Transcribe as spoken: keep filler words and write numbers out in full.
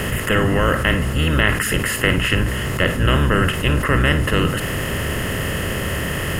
there were an Emacs extension that numbered incremental